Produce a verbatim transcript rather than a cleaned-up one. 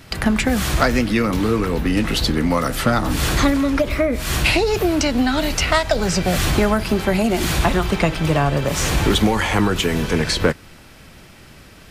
to come true. I think you and Lulu will be interested in what I found. How did Mom get hurt? Hayden did not attack Elizabeth. You're working for Hayden. I don't think I can get out of this. There was more hemorrhaging than expected.